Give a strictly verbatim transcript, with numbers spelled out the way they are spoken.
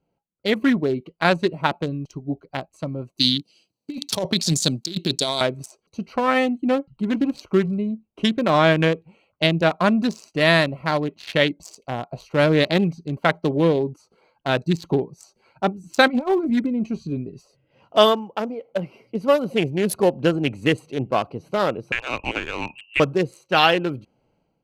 every week, as it happens, to look at some of the big topics and some deeper dives to try and, you know, give it a bit of scrutiny, keep an eye on it, and uh, understand how it shapes uh, Australia and, in fact, the world's uh, discourse. Um, Sammy, how long have you been interested in this? Um, I mean, uh, it's one of the things. News Corp doesn't exist in Pakistan. It's like, but this style of